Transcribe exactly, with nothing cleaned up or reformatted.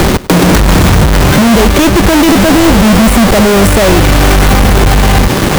நீங்கள் கேட்டுக்கொண்டிருப்பது பிபிசி தமிழோசை.